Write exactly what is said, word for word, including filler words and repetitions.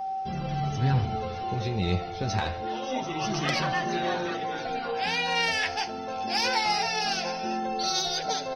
怎么样？恭喜你顺产。谢谢谢谢小姐。